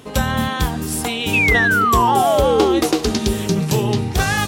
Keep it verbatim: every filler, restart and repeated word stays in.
Tá sim pra nós. Vou